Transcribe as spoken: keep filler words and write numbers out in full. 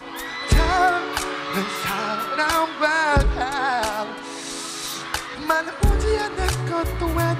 처음은 사랑과 말 오지 않을 것도